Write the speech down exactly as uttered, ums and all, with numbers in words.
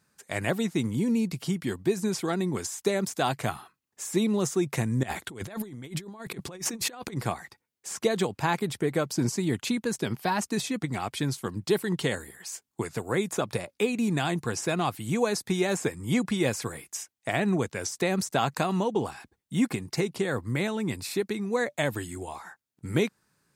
and everything you need to keep your business running with Stamps dot com. Seamlessly connect with every major marketplace and shopping cart. Schedule package pickups and see your cheapest and fastest shipping options from different carriers, with rates up to eighty-nine percent off U S P S and U P S rates. And with the Stamps dot com mobile app, you can take care of mailing and shipping wherever you are. Make